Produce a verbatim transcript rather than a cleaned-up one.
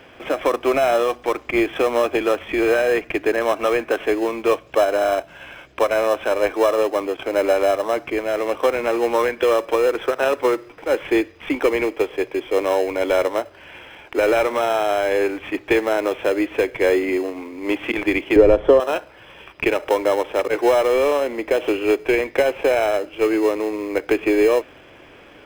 Afortunados porque somos de las ciudades que tenemos noventa segundos para ponernos a resguardo cuando suena la alarma, que a lo mejor en algún momento va a poder sonar, porque hace cinco minutos este sonó una alarma. La alarma, el sistema nos avisa que hay un misil dirigido a la zona, que nos pongamos a resguardo. En mi caso, yo estoy en casa, yo vivo en una especie de